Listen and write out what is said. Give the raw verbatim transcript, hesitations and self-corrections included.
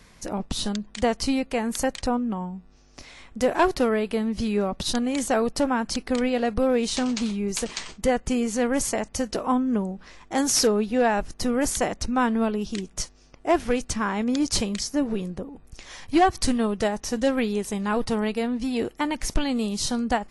the option that you can set on no. The Auto-Regen View option is automatic re-elaboration views that is reset on no, and so you have to reset manually it every time you change the window. You have to know that there is in Auto-Regen View an explanation that